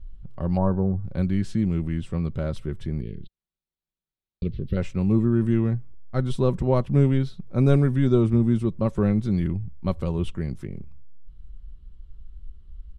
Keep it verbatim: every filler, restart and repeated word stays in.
are Marvel and D C movies from the past fifteen years. I'm not a professional movie reviewer. I just love to watch movies and then review those movies with my friends and you, my fellow screen fiend.